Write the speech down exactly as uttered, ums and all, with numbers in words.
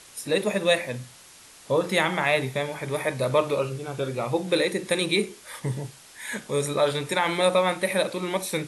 بس لقيت واحد واحد، فقلت يا عم عادي فاهم، واحد واحد ده برضه الارجنتين هترجع. هوب لقيت التاني جه والارجنتين عماله طبعا تحرق طول الماتش.